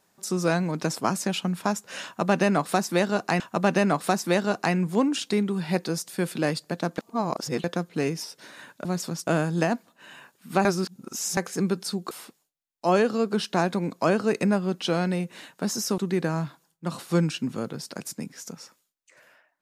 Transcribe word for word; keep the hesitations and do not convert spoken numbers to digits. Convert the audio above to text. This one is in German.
zu sagen, und das war's ja schon fast, aber dennoch, was wäre ein, aber dennoch, was wäre ein Wunsch, den du hättest für vielleicht Better, oh, Better Place, was, was, äh, Lab, was du sagst in Bezug auf eure Gestaltung, eure innere Journey, was ist so, du dir da noch wünschen würdest als nächstes?